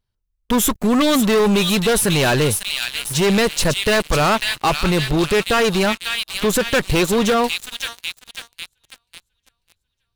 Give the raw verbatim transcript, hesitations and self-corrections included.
तुस कु'न होंदे ओ मिगी दस्सने आह्ले जे में छत्तै परा अपने बूह्टे ढाई देआं? तुस ढट्ठे खूह् जाओ।